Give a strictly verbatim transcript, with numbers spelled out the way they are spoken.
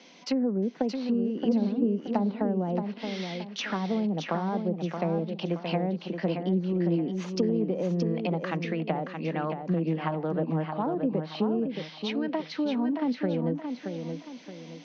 to her roots. Like she, you know, she spent her life traveling and abroad with these very educated parents who could have easily stayed in, in a country that, you know, maybe had a little bit more equality, but she, she went back to her home country and is